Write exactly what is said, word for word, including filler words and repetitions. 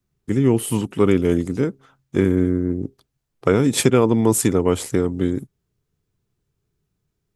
ilgili yolsuzluklarıyla ilgili e, bayağı içeri alınmasıyla başlayan bir